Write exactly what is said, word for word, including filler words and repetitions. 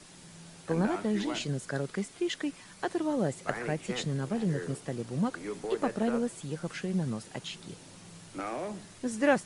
Полноватая женщина с короткой стрижкой оторвалась от хаотично наваленных на столе бумаг и поправила съехавшие на нос очки. «Здравствуйте.